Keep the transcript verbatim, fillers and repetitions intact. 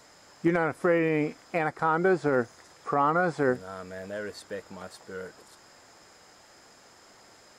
You're not afraid of any anacondas or piranhas or? Nah, man, they respect my spirit.